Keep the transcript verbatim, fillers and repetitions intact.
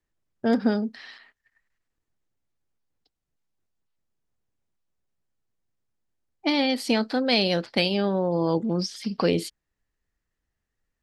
Aham. É, sim, eu também. Eu tenho alguns assim, conhecidos